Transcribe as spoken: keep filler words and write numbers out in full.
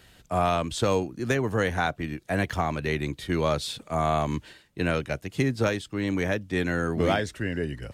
Um, so they were very happy and accommodating to us. Um, you know, got the kids ice cream. We had dinner. Well, we, ice cream, there you go.